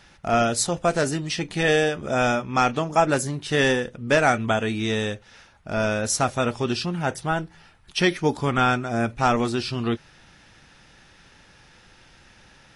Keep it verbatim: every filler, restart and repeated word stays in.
صحبت از این میشه که مردم قبل از این که برن برای سفر خودشون حتما چک بکنن پروازشون رو.